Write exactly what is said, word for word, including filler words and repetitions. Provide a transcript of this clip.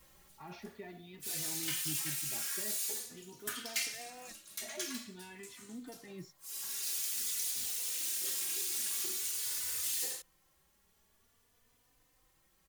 Acho que aí entra realmente no campo da fé, e no campo da fé é isso, né? A gente nunca tem esse...